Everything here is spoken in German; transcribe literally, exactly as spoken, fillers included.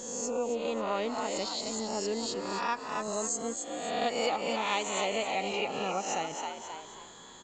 neun tatsächlich eine persönliche Frage. Ansonsten ist auch ihre Reise selber irgendwie auf einer Website.